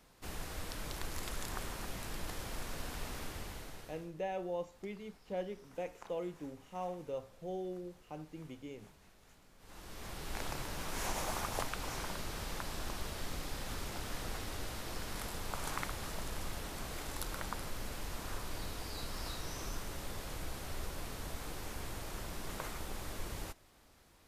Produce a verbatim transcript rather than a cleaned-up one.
And there was pretty tragic backstory to how the whole hunting began.